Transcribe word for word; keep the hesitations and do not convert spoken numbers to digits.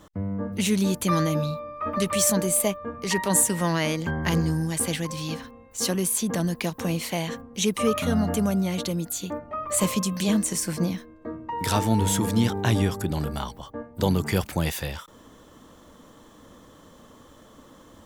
Julie était mon amie. Depuis son décès, je pense souvent à elle, à nous, à sa joie de vivre. Sur le site dans nos cœurs point f r, j'ai pu écrire mon témoignage d'amitié. Ça fait du bien de se souvenir. Gravons nos souvenirs ailleurs que dans le marbre. dans nos cœurs point f r.